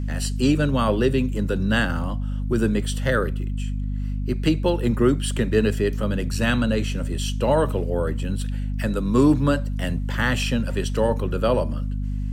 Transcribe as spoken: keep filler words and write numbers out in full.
as even while living in the now with a mixed heritage. If people in groups can benefit from an examination of historical origins and the movement and passion of historical development,